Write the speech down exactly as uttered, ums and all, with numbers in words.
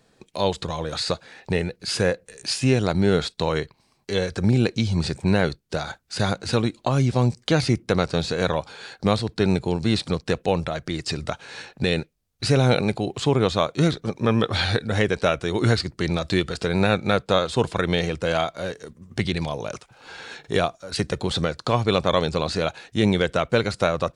Australiassa, niin se siellä myös toi, että mille ihmiset näyttää. Se, se oli aivan käsittämätön se ero. Me asuttiin niin kuin viisi minuuttia Bondi Beachiltä, niin siellähän niin kuin suuri osa, me heitetään, että yhdeksänkymmentä pinnaa tyypeistä, niin nä, näyttää surfarimiehiltä ja bikinimalleilta. Ja sitten kun sä menet kahvilan tai ravintolan siellä, jengi vetää pelkästään, otat